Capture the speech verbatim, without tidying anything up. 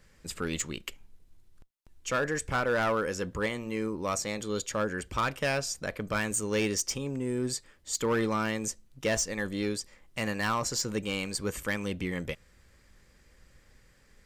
It's for each week. Chargers Powder Hour is a brand new Los Angeles Chargers podcast that combines the latest team news, storylines, guest interviews, and analysis of the games with friendly beer and banter.